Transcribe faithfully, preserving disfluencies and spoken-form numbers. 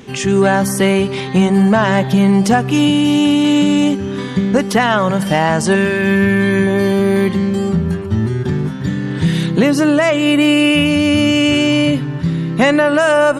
True, I'll say, in my Kentucky, the town of Hazard, lives a lady, and I love